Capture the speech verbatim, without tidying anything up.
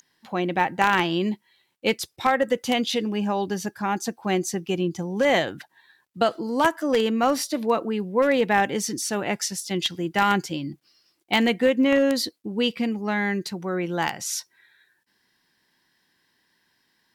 point about dying. It's part of the tension we hold as a consequence of getting to live. But luckily, most of what we worry about isn't so existentially daunting. And the good news, we can learn to worry less.